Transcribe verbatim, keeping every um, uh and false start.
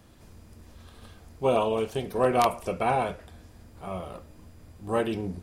Well, I think right off the bat, uh, writing